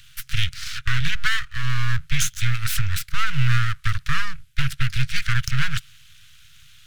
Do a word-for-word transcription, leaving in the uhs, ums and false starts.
Либо э, пишите смс на портал пять пять три три короткий номер